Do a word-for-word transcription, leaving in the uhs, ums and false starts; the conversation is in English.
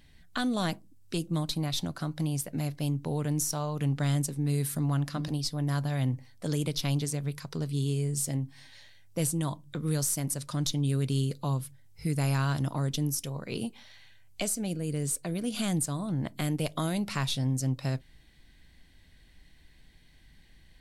Unlike big multinational companies that may have been bought and sold and brands have moved from one company to another and the leader changes every couple of years and there's not a real sense of continuity of who they are, an origin story, S M E leaders are really hands-on and their own passions and purpose